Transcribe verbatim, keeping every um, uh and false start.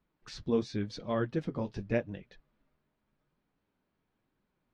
Explosives are difficult to detonate.